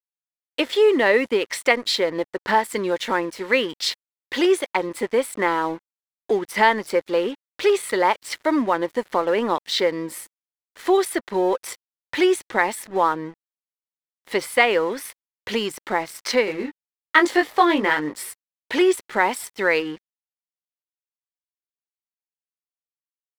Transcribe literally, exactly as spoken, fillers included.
If you know the extension of the person you're trying to reach, please enter this now. Alternatively, please select from one of the following options. For support, please press one. For sales, please press two. And for finance, please press three.